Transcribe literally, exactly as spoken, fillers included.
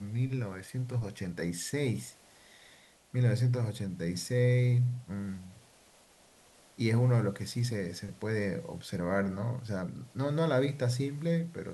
mil novecientos ochenta y seis. mil novecientos ochenta y seis. mm, Y es uno de los que sí se, se puede observar, ¿no? O sea, no, no a la vista simple, pero